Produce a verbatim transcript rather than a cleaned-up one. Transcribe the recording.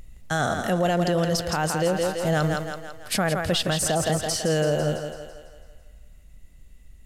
Um, and what I'm doing is positive, and I'm trying to push myself into